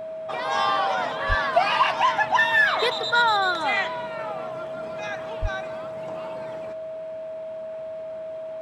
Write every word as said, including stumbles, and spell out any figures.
Get the ball!